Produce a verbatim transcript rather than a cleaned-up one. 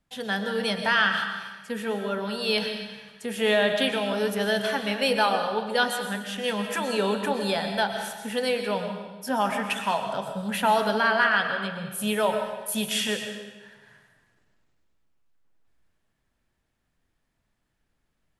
是难度有点大，就是我容易就是这种我就觉得太没味道了。我比较喜欢吃那种重油重盐的，就是那种最好是炒的、红烧的、辣辣的那种鸡肉、鸡翅。